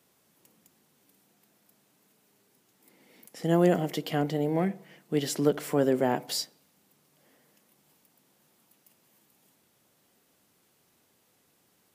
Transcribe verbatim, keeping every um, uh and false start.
So now we don't have to count anymore. We just look for the wraps.